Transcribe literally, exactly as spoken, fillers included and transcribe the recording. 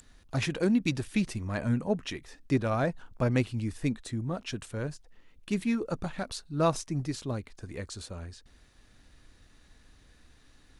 I should only be defeating my own object, did I, by making you think too much at first, give you a perhaps lasting dislike to the exercise.